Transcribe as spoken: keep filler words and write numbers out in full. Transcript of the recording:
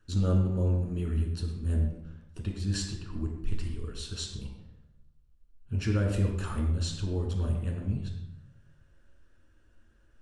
There's none among the myriads of men that existed who would pity or assist me. And should I feel kindness towards my enemies?